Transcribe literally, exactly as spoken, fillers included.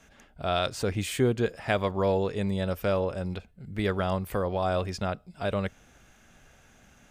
Uh, so he should have a role in the N F L and be around for a while. He's not, I don't